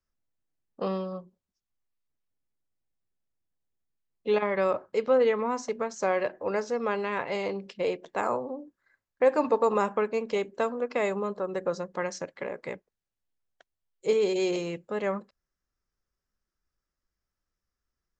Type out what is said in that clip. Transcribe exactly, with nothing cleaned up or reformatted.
Mm, claro, y podríamos así pasar una semana en Cape Town. Creo que un poco más, porque en Cape Town lo que hay un montón de cosas para hacer, creo que. Y podríamos,